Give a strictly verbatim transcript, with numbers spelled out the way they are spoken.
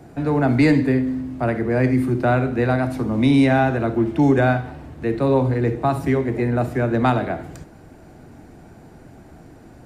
Un ambiente para que podáis disfrutar de la gastronomía, de la cultura, de todo el espacio que tiene la ciudad de Málaga.